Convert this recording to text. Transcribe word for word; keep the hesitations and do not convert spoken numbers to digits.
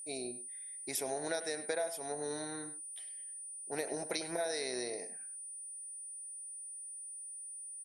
y, y somos una témpera, somos un, un, un prisma de, de,